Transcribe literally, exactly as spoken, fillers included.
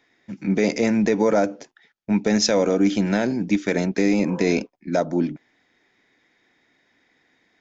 Ve en Dvořák un pensador original, diferente de la vulga.